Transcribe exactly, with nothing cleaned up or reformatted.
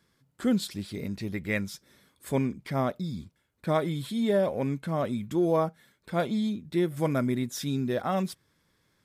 Künstliche Intelligenz von K I. K I hier und K I dort, K I, de Wundermedizin der Arzt.